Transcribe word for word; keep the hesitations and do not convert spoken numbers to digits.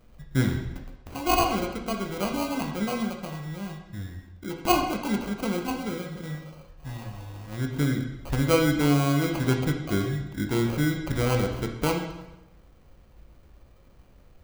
음. 상사방이 이렇게까지 몰아서는 안 된다고 생각하거든요. 음. 욕하는 조금 불편해 사실은. 아, 어쨌든 전자이동을 지적했든 이것을 그냥 냈었던